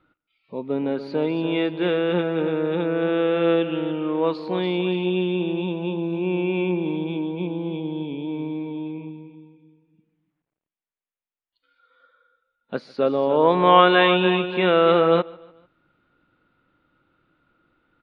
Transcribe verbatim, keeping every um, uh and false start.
وابن سيد الوصي السلام عليك